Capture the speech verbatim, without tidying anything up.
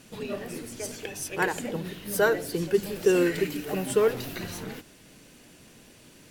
Oui, l'association. Voilà, donc ça, c'est une petite, euh, petite console.